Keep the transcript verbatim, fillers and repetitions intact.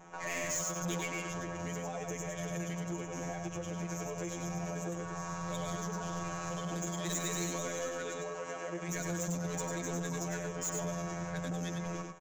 Reason why it takes extra energy to do it. You have to trust your pieces of rotation and it's worth it. Everything got